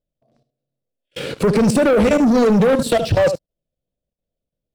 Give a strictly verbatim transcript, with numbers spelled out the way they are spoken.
For consider him who endured such hostility